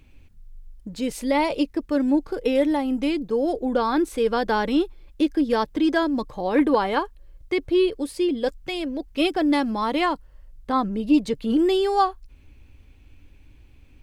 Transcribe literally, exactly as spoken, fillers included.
जिसलै इक प्रमुख एयरलाइन दे दो उड़ान सेवादारें इक यात्री दा मखौल डुआया ते फ्ही उस्सी लत्तें मुक्कें कन्नै मारेआ तां मिगी जकीन नेईं होआ।